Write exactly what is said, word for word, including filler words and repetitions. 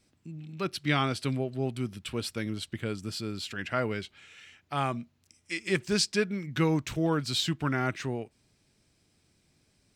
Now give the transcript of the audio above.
let's be honest, and we'll we'll do the twist thing just because this is Strange Highways. Um, if this didn't go towards a supernatural